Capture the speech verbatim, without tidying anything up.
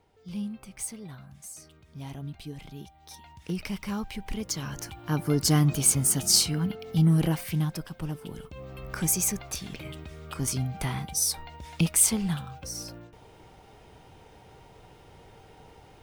L'Intexcellence, gli aromi più ricchi, il cacao più pregiato, avvolgenti sensazioni in un raffinato capolavoro, così sottile, così intenso. Excellence.